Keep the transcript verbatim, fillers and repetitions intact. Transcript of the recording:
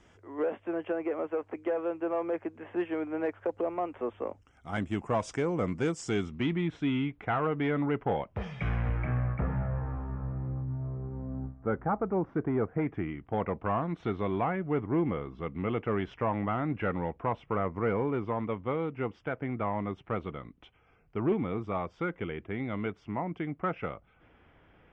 resting and trying to get myself together, and then I'll make a decision within the next couple of months or so. I'm Hugh Crossgill, and this is B B C Caribbean Report. The capital city of Haiti, Port-au-Prince, is alive with rumors that military strongman General Prosper Avril is on the verge of stepping down as president. The rumors are circulating amidst mounting pressure